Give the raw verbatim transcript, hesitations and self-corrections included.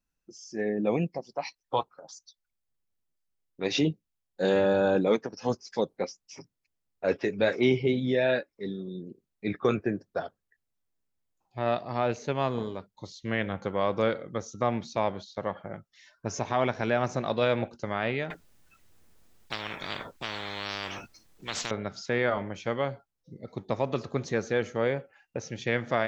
بس لو انت فتحت بودكاست، ماشي، آه لو انت فتحت بودكاست، هتبقى ايه هي الكونتنت بتاعك؟ ه- هقسمها لقسمين، هتبقى قضايا، بس ده مش صعب الصراحة يعني. بس هحاول أخليها مثلا قضايا مجتمعية، أو أو أو مثلا نفسية أو ما شابه. كنت أفضل تكون سياسية شوية، بس مش هينفع